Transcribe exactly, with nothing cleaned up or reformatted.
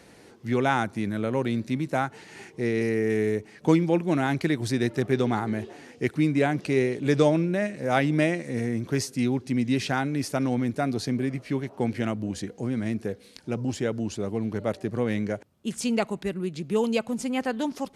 violati nella loro intimità eh, coinvolgono anche le cosiddette pedomame e quindi anche le donne, ahimè, eh, in questi ultimi dieci anni stanno aumentando sempre di più che compiono abusi. Ovviamente l'abuso è abuso da qualunque parte provenga. Il sindaco Pierluigi Biondi ha consegnato a Don Fortunato